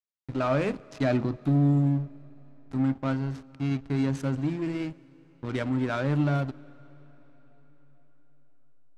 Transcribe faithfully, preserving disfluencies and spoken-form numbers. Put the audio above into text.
A ver, si algo tú, tú me pasas que, que día estás libre, podríamos ir a verla.